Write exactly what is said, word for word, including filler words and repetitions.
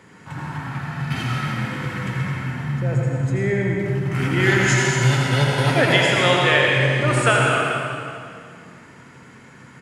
Justin, two. Years. A decent little day. No sun.